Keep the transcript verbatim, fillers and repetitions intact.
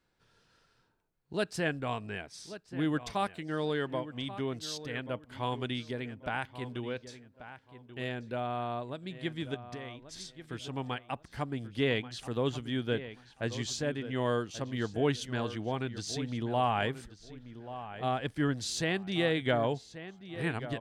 Let's end on this. Let's we were talking this. earlier about we me doing stand-up comedy, doing getting stand-up back comedy, into it. Back into and uh, let me and, give you the uh, dates for some of my upcoming for gigs. For those of you that, gigs, as you said in your some of your voicemails, you wanted to see me live. Uh, if you're in San Diego, uh, in San Diego man, I'm getting